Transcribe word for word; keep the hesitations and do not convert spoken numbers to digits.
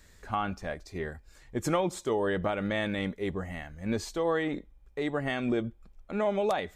context here. It's an old story about a man named Abraham. In the story, Abraham lived a normal life.